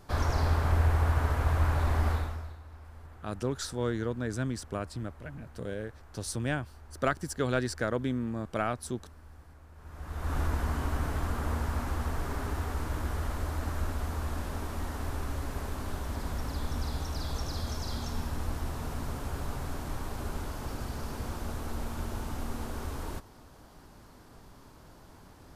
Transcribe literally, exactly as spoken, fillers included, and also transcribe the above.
A dlh svojej rodnej zemi splatím a pre mňa to je, to som ja. Z praktického hľadiska robím prácu,